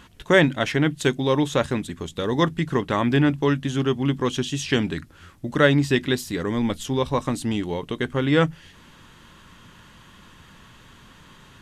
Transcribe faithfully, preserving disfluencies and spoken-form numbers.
თქვენ აშენებთ სეკულარულ სახელმწიფოს და როგორ ფიქრობთ ამდენად პოლიტიზირებული პროცესის შემდეგ უკრაინის ეკლესია, რომელმაც სულ ახლახანს მიიღო ავტოკეფალია,